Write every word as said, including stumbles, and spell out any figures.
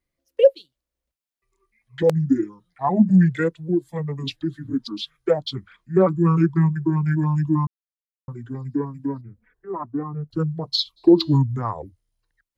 Spiffy. Gummy bear. How do we get more fun of the Spiffy pictures? That's it. Yeah, Granny, Granny, Granny, Granny, Granny, Granny, Granny, Granny. Yeah, Granny, ten months. Go to him now.